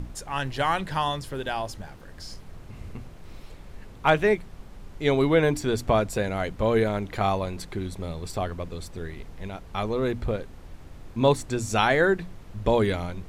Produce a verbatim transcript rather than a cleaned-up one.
on John Collins for the Dallas Mavericks? I think, you know, we went into this pod saying, all right, Bojan, Collins, Kuzma, let's talk about those three. And I, I literally put most desired, Bojan,